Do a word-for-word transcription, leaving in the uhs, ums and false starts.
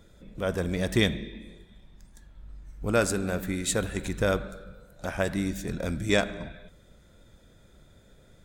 بعد المئتين، ولا زلنا في شرح كتاب أحاديث الأنبياء.